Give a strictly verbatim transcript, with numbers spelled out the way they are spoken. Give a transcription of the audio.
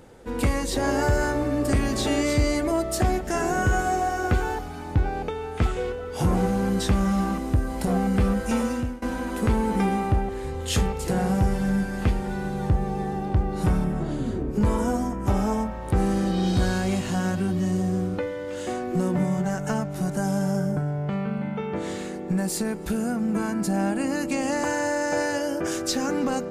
잠들지 못할까 혼자 덮는 이불이 춥다 너 없는 나의 하루는 너무나 아프다 내 슬픔과는 다르게 창밖